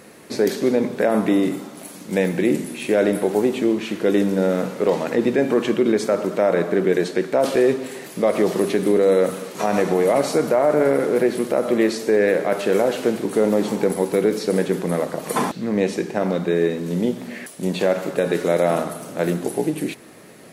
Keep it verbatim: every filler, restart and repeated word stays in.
Să excludem pe ambii membri, și Alin Popoviciu și Călin Roman. Evident, procedurile statutare trebuie respectate, va fi o procedură anevoioasă, dar rezultatul este același, pentru că noi suntem hotărâți să mergem până la capăt. Nu mi este teamă de nimic din ce ar putea declara Alin Popoviciu.